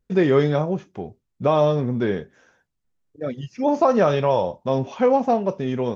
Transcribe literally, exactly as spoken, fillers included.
근데 여행을 하고 싶어. 나는 근데 그냥 이슈화산이 아니라 난 활화산 같은 이런